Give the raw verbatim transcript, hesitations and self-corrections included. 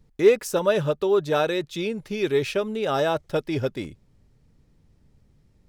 એક સમય હતો જ્યારે ચીનથી રેશમની આયાત થતી હતી.